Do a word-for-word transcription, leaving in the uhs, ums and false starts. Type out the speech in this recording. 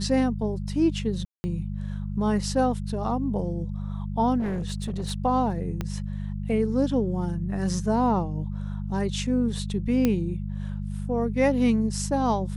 example teaches me myself to humble, honors to despise, a little one as thou I choose to be, forgetting self